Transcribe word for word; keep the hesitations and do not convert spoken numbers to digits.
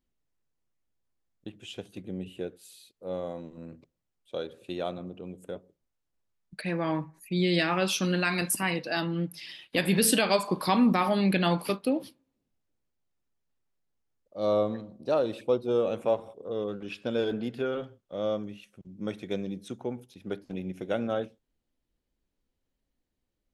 Ich beschäftige mich jetzt ähm, seit vier Jahren damit ungefähr. Okay, wow. Vier Jahre ist schon eine lange Zeit. Ähm, ja, wie bist du darauf gekommen? Warum genau Krypto? Ähm, ja, ich wollte einfach äh, die schnelle Rendite. Ähm, ich möchte gerne in die Zukunft. Ich möchte nicht in die Vergangenheit.